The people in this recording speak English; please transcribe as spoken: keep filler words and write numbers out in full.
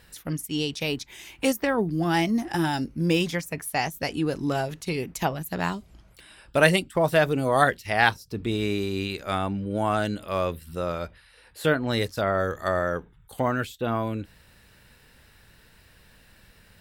from C H H. Is there one um, major success that you would love to tell us about? But I think twelfth Avenue Arts has to be um, one of the, certainly it's our, our cornerstone.